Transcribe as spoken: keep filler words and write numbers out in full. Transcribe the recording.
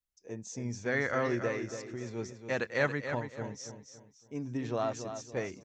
And since very early days, Chris was at every conference in the digital asset space.